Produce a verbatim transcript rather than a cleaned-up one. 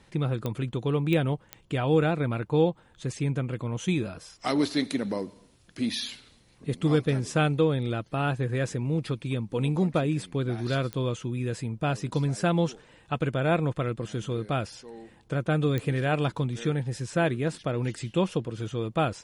víctimas del conflicto colombiano que ahora, remarcó, se sienten reconocidas. Estuve pensando en la paz desde hace mucho tiempo. Ningún país puede durar toda su vida sin paz y comenzamos a prepararnos para el proceso de paz, tratando de generar las condiciones necesarias para un exitoso proceso de paz.